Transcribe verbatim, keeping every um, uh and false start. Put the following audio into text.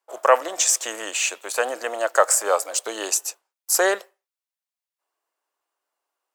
управленческие вещи, то есть они для меня как связаны, что есть цель,